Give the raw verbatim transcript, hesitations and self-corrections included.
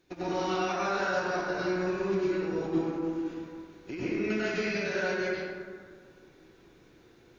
إن في ذلك